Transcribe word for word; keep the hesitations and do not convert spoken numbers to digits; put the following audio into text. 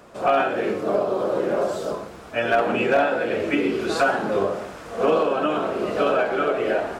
Padre Todopoderoso, en la unidad del Espíritu Santo, todo honor y toda gloria